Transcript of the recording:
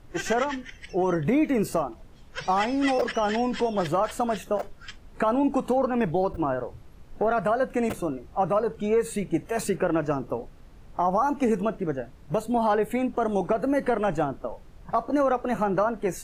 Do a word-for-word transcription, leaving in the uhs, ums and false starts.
शर्म और ढीठ इंसान आईन और कानून को मजाक समझता हो, कानून को तोड़ने में बहुत माहिर हो और अदालत की नहीं सुननी, अदालत की ऐसी की तैसी करना जानता हो, आवाम की खिदमत की बजाय बस मुखालिफिन पर मुकदमे करना जानता हो, अपने और अपने खानदान के